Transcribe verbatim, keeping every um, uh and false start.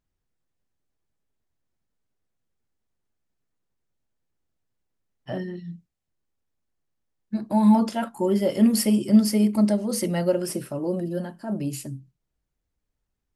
É, uma outra coisa, eu não sei, eu não sei quanto a você, mas agora você falou, me veio na cabeça.